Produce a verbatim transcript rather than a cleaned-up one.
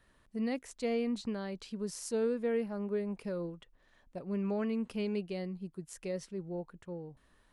The next day and night he was so very hungry and cold that when morning came again he could scarcely walk at all.